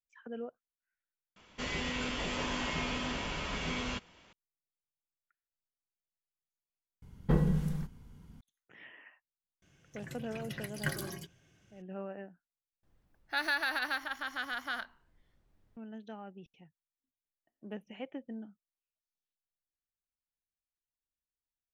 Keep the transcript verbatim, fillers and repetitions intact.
لحد دلوقتي. وياخدها بقى ويشغلها تاني اللي هو ايه ملناش دعوة بيها. بس حتة انه